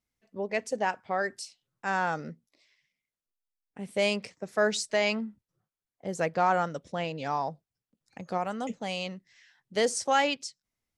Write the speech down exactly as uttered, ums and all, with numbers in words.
we'll get to that part. Um, I think the first thing is I got on the plane, y'all. I got on the plane. This flight